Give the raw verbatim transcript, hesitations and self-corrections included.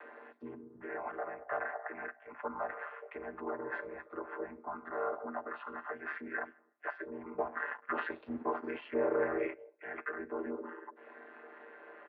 y debemos lamentar tener que informar que en el lugar del siniestro fue encontrada una persona fallecida. Asimismo, los equipos de G R B en el territorio